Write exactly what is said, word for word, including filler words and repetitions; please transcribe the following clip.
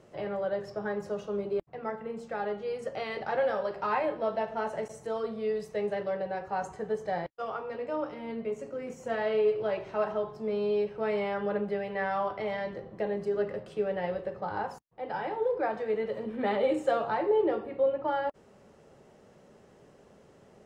analytics behind social media and marketing strategies. And I don't know, like I love that class. I still use things I learned in that class to this day. So I'm gonna go in, basically say like how it helped me, who I am, what I'm doing now, and gonna do like a Q and A with the class. And I only graduated in May, so I may know people in the class.